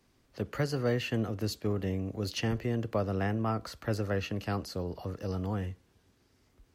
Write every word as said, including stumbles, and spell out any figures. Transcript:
The preservation of this building was championed by the Landmarks Preservation Council of Illinois.